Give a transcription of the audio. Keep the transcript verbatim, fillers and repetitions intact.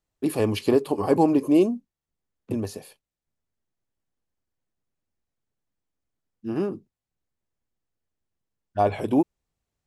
فهي مشكلتهم عيبهم الاثنين المسافه. مهم. على الحدود.